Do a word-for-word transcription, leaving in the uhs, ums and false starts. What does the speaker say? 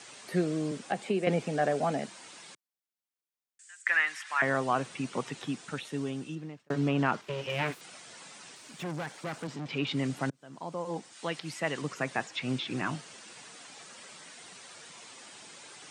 to achieve anything that I wanted. That's going to inspire a lot of people to keep pursuing, even if there may not be direct representation in front of them. Although, like you said, it looks like that's changing now.